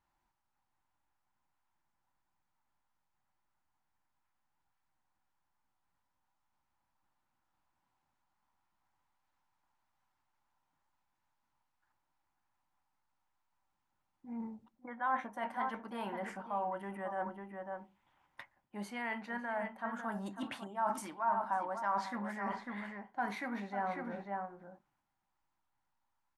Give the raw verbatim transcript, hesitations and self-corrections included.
嗯，其实当时在看这部电影的时候，我就觉得，有些人真的，他们说一一瓶要几万块，我想是不是，到底是不是这样子？